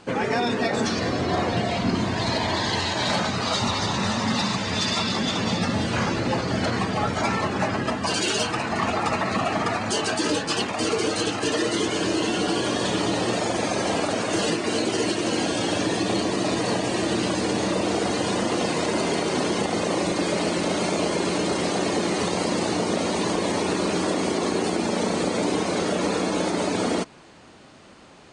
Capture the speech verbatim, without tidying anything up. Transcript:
I got an extra.